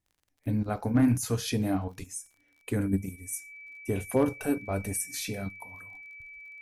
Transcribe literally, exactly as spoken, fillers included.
En la komenco ŝi ne aŭdis, kion li diris, tiel forte batis ŝia koro.